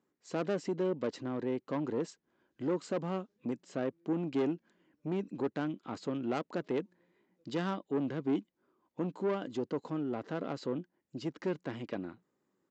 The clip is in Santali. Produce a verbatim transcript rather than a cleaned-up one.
ᱥᱟᱫᱟᱥᱤᱫᱟᱹ ᱵᱟᱪᱷᱱᱟᱣ ᱨᱮ ᱠᱚᱝᱜᱨᱮᱥ ᱞᱳᱠᱥᱚᱵᱷᱟ ᱢᱤᱫᱥᱟᱭ ᱯᱩᱱ ᱜᱮᱞ ᱢᱤᱫ ᱜᱚᱴᱟᱝ ᱟᱥᱚᱱ ᱞᱟᱵ ᱠᱟᱛᱮᱫ, ᱡᱟᱦᱟᱸ ᱩᱱ ᱫᱷᱟᱹᱵᱤᱡ ᱩᱱᱠᱩᱣᱟᱜ ᱡᱚᱛᱚ ᱠᱷᱚᱱ ᱞᱟᱛᱟᱨ ᱟᱥᱚᱱ ᱡᱤᱛᱠᱟᱹᱨ ᱛᱟᱦᱮᱸ ᱠᱟᱱᱟ᱾